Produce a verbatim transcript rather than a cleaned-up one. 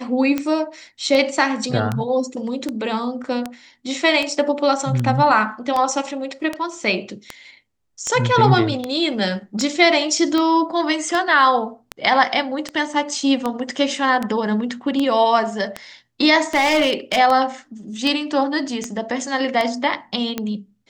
ruiva, cheia de sardinha no Tá. rosto, muito branca, diferente da população que estava Hum, lá. Então ela sofre muito preconceito. Só que ela é uma entendi. menina diferente do convencional. Ela é muito pensativa, muito questionadora, muito curiosa. E a série, ela gira em torno disso, da personalidade da Anne.